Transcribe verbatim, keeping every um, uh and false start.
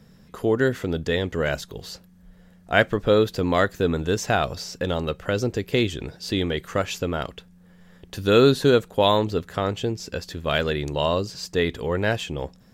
Quarter from the damned rascals. I propose to mark them in this house, and on the present occasion, so you may crush them out. To those who have qualms of conscience as to violating laws, state or national,